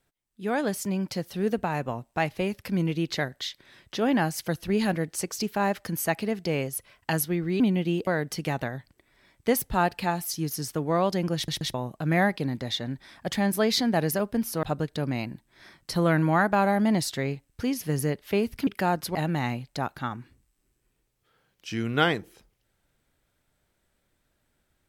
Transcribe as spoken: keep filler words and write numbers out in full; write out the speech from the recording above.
You're listening to Through the Bible by Faith Community Church. Join us for three hundred sixty-five consecutive days as we read Community Word together. This podcast uses the World English Bible American Edition, a translation that is open source public domain. To learn more about our ministry, please visit faith gods m a dot com. June ninth.